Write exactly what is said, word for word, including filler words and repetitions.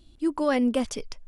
You go and get it.